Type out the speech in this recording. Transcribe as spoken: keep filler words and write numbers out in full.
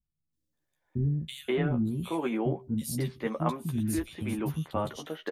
Pierre Goriot ist dem Amt für Zivilluftfahrt unterstellt.